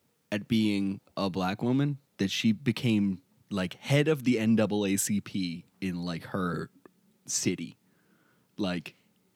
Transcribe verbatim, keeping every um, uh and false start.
at being a black woman that she became like head of the N double A C P in like her city. Like